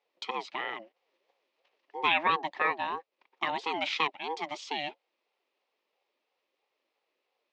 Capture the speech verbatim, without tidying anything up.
'Twas gone. They rolled the cargo that was in the ship into the sea.